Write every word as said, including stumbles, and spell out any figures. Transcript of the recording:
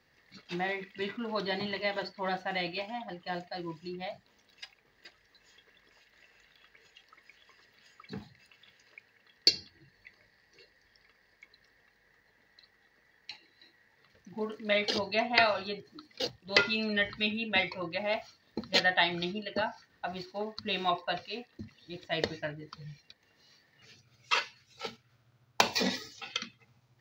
Melt बिल्कुल हो जाने लगा है, बस थोड़ा सा रह गया है, हल्का हल्का गुठली है। गुड़ मेल्ट हो गया है और ये दो तीन मिनट में ही मेल्ट हो गया है, ज़्यादा टाइम नहीं लगा। अब इसको फ्लेम ऑफ करके एक साइड पे कर देते हैं।